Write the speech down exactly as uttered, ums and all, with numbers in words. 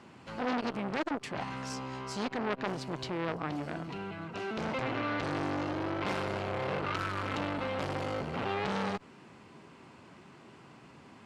I'm going to give you rhythm tracks so you can work on this material on your own.